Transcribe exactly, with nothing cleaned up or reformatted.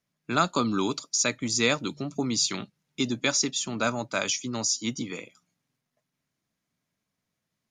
L'un comme l'autre s'accusèrent de compromission et de perception d'avantages financiers divers.